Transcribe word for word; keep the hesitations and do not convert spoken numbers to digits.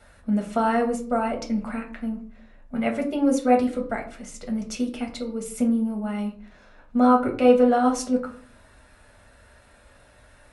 When the fire was bright and crackling, when everything was ready for breakfast and the tea kettle was singing away, Margaret gave a last look